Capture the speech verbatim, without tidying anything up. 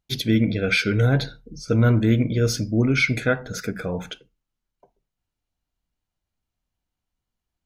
Nicht wegen ihrer Schönheit, sondern wegen ihres symbolischen Charakters gekauft.